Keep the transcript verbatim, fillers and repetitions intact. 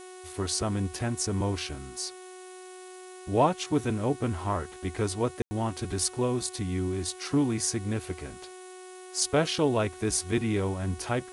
for some intense emotions. Watch with an open heart, because what they want to disclose to you is truly significant. Special like this video and type